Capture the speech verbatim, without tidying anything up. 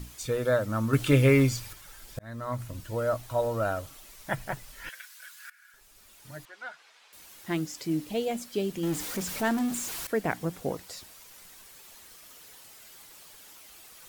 say that. And I'm Ricky Hayes, signing off from Toyota, Colorado. Thanks to K S J D's Chris Clements for that report.